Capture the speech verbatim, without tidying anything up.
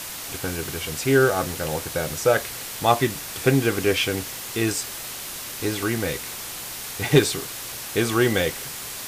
Definitive Editions here. I'm going to look at that in a sec. Mafia Definitive Edition is his remake. His, his remake